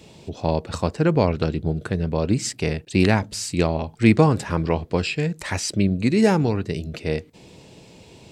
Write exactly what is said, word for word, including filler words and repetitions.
ها به خاطر بارداری ممکنه با ریسک ریلپس یا ریباند همراه باشه، تصمیم گیری در مورد اینکه